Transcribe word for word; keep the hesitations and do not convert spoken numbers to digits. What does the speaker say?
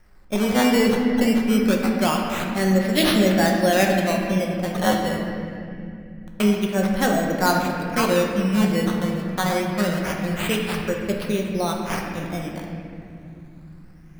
It is under six group of rocks, and the tradition is that wherever the volcano is active, it is because Pele, the goddess of the crater, emerges from the fiery furnace and shapes perpetuous locks in Enna.